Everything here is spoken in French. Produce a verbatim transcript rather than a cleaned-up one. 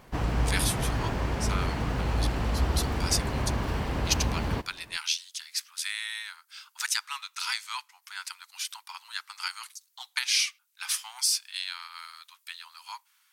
versus humain, ça malheureusement on ne s'en rend pas assez compte. Et je te parle même pas de l'énergie qui a explosé. En fait, il y a plein de drivers, pour employer un terme de consultant, pardon, il y a plein de drivers qui empêchent la France et euh, d'autres pays en Europe